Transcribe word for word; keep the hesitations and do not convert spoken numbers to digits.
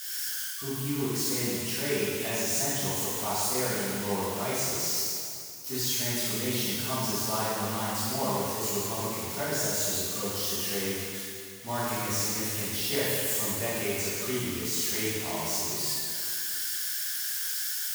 who view expanded trade as essential for prosperity and lower prices. This transformation comes as Biden aligns more with his Republican predecessor's approach to trade, marking a significant shift from decades of previous trade policies.